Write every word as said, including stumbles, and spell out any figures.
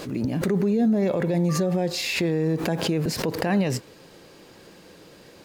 w Lublinie. Próbujemy organizować takie spotkania z